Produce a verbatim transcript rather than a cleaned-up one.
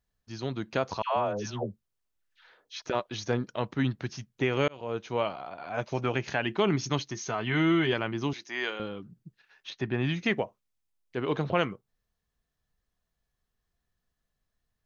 Disons de quatre à dix ans. J'étais un, j'étais un, un peu une petite terreur, euh, tu vois, à la cour de récré à l'école, mais sinon j'étais sérieux et à la maison j'étais euh, j'étais bien éduqué, quoi. Il y avait aucun problème.